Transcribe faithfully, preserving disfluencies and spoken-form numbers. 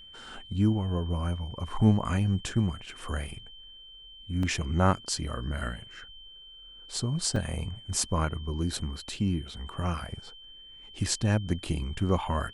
You are a rival of whom I am too much afraid. You shall not see our marriage." So saying, in spite of Bellissimo's tears and cries, he stabbed the king to the heart